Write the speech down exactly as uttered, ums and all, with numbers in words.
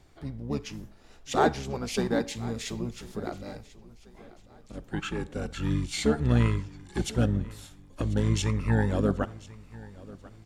people with you. So I just want to say that to you and salute you for that, man. I appreciate that, G. Certainly, it's been amazing hearing other